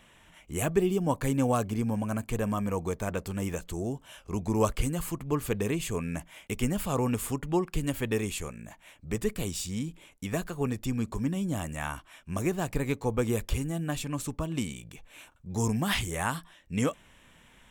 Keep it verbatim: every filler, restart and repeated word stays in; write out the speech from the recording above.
Yambĩrĩirie mwaka-inĩ wa ngiri ĩmwe magana kenda ma mĩrongo ĩtandatũ na ithatũ rungu rwa Kenya Football Federation ĩkĩnyabarwo nĩ Football Kenya Federation. Mbĩtĩka ici ithakagwo nĩ timu ikũmi na inyanya magĩthakĩra gĩkombe gĩa Kenya National Super League. Gor Mahia nĩo